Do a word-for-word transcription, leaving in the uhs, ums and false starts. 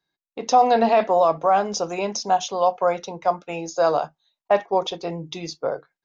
Ytong and Hebel are brands of the international operating company Xella, headquartered in Duisburg.